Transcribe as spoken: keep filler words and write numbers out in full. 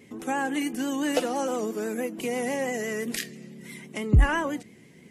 Probably do it all over again. And now it